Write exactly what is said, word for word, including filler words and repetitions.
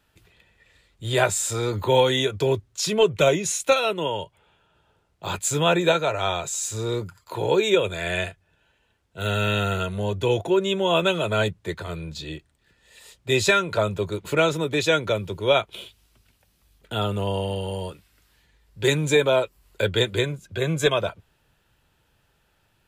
いや、すごいよ。どっちも大スターの集まりだから、すっごいよね。うーん、もうどこにも穴がないって感じ。デシャン監督、フランスのデシャン監督は、あのー、ベンゼマ、ベン、ベン、ベンゼマだ。